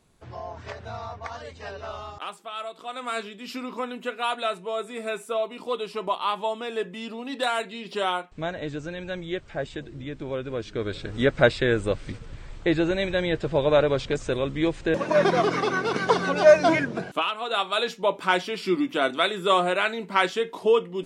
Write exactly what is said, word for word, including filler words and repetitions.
از فرهادخان مجیدی شروع کنیم که قبل از بازی حسابی خودشو با عوامل بیرونی درگیر کرد. من اجازه نمیدم یه پشه دیگه تو وارد باشگاه بشه، یه پشه اضافی. اجازه نمیدم این اتفاقا برای باشگاه استقلال بیفته. فرهاد اولش با پشه شروع کرد ولی ظاهرا این پشه کد بود